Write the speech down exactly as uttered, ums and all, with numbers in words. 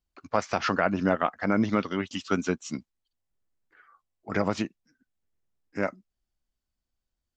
passt da schon gar nicht mehr, kann da nicht mehr richtig drin sitzen. Oder was ich, ja,